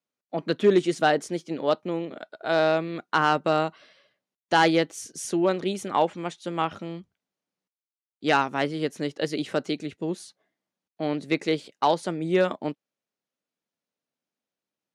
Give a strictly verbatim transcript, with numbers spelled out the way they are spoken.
Und natürlich, es war jetzt nicht in Ordnung, ähm, aber da jetzt so 'n Riesenaufmarsch zu machen, ja, weiß ich jetzt nicht. Also, ich fahre täglich Bus und wirklich außer mir und